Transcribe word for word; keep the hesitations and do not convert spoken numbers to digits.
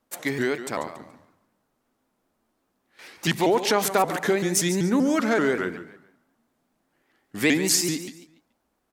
gehört haben. Die Botschaft aber können sie nur hören, wenn sie